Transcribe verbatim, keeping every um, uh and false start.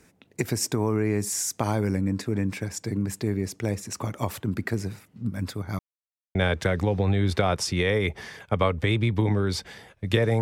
if a story is spiralling into an interesting, mysterious place, it's quite often because of mental health. At uh, global news dot c a about baby boomers getting